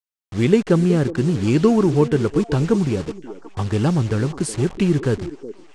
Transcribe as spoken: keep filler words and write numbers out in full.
விலை கம்மியா இருக்குன்னு ஏதோ ஒரு ஹோட்டல்ல போய் தங்க முடியாது. அங்கெல்லாம் அந்த அளவுக்கு சேஃப்டி இருக்காது.